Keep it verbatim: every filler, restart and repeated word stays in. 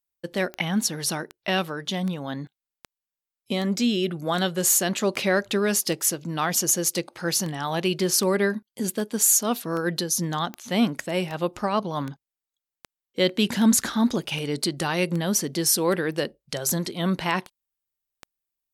that their answers are ever genuine. Indeed, one of the central characteristics of narcissistic personality disorder is that the sufferer does not think they have a problem. It becomes complicated to diagnose a disorder that doesn't impact